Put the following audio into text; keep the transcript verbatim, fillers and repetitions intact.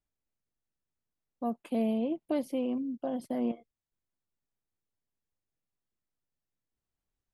Ok, pues sí, me parece bien.